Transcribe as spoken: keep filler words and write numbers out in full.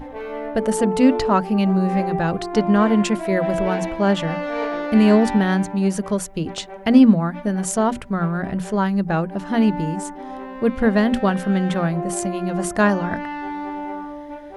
But the subdued talking and moving about did not interfere with one's pleasure in the old man's musical speech, any more than the soft murmur and flying about of honeybees would prevent one from enjoying the singing of a skylark.